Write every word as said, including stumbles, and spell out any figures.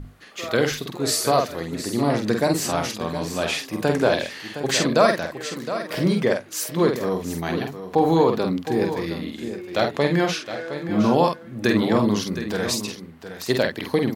Считаешь, что такое саттва, и не понимаешь до конца, что оно значит, и так далее. В общем, давай так. Книга стоит твоего внимания. По выводам ты это и так поймешь, но до нее нужно дорасти. Итак, переходим